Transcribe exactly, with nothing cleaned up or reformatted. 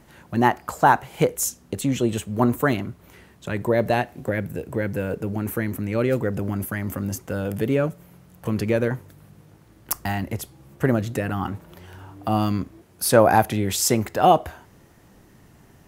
When that clap hits, it's usually just one frame. So I grab that, grab the, grab the, the one frame from the audio, grab the one frame from this, the video, put them together, and it's pretty much dead on. Um, so after you're synced up,